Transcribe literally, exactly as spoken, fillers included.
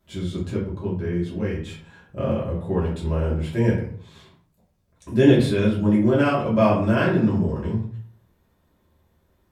which is a typical day's wage, uh, according to my understanding. Then it says, when he went out about nine in the morning,